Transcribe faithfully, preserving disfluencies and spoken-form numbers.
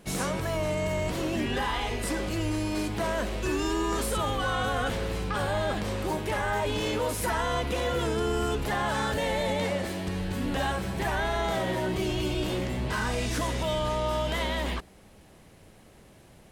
ためについた嘘はあ後悔を避けるためだったのに愛こぼ